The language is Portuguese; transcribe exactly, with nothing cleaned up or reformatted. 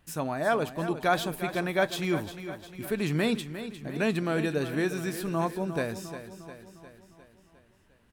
são a elas quando o caixa fica negativo. Infelizmente, na grande maioria das vezes, isso não acontece.